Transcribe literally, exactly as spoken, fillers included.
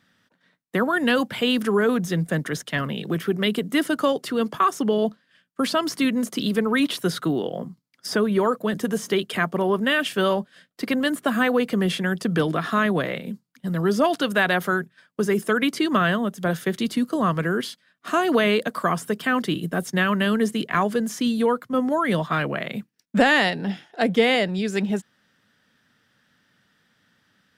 There were no paved roads in Fentress County, which would make it difficult to impossible for some students to even reach the school. So York went to the state capital of Nashville to convince the highway commissioner to build a highway. And the result of that effort was a thirty-two mile, that's about fifty-two kilometers, highway across the county that's now known as the Alvin C. York Memorial Highway. Then, again, using his